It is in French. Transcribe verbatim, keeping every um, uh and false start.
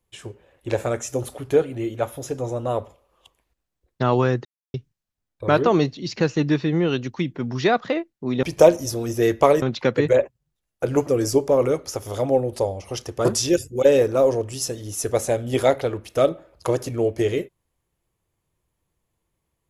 chaud. Il a fait un accident de scooter, il est, il a foncé dans un arbre. Ah ouais. d- T'as Mais attends, vu? mais il se casse les deux fémurs et du coup, il peut bouger après? Ou il est L'hôpital, ils ont, ils avaient parlé eh handicapé? ben, à l'aube dans les haut-parleurs, ça fait vraiment longtemps. Je crois que j'étais pas à dire, ouais, là aujourd'hui, ça- il s'est passé un miracle à l'hôpital, parce qu'en fait, ils l'ont opéré.